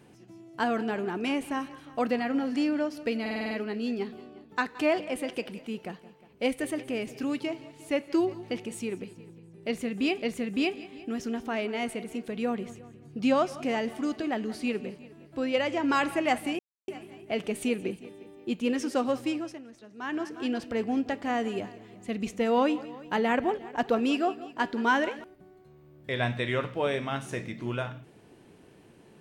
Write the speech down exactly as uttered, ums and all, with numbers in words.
Adornar una mesa, ordenar unos libros, peinar a una niña. Aquel es el que critica. Este es el que destruye. Sé tú el que sirve. El servir, el servir no es una faena de seres inferiores. Dios que da el fruto y la luz sirve. Pudiera llamársele así, el que sirve. Y tiene sus ojos fijos en nuestras manos y nos pregunta cada día, ¿serviste hoy al árbol, a tu amigo, a tu madre? El anterior poema se titula